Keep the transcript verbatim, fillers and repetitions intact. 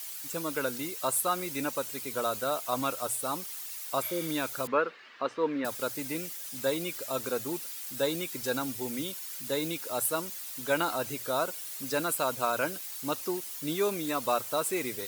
ಮಾಧ್ಯಮಗಳಲ್ಲಿ ಅಸ್ಸಾಮಿ ದಿನಪತ್ರಿಕೆಗಳಾದ ಅಮರ್ ಅಸ್ಸಾಂ, ಅಸೋಮಿಯಾ ಖಬರ್, ಅಸೋಮಿಯಾ ಪ್ರತಿದಿನ್, ದೈನಿಕ್ ಅಗ್ರದೂತ್, ದೈನಿಕ್ ಜನಂಭೂಮಿ, ದೈನಿಕ್ ಅಸಮ್, ಗಣ ಅಧಿಕಾರ್, ಜನಸಾಧಾರಣ್ ಮತ್ತು ನಿಯೋಮಿಯಾ ಬಾರ್ತಾ ಸೇರಿವೆ.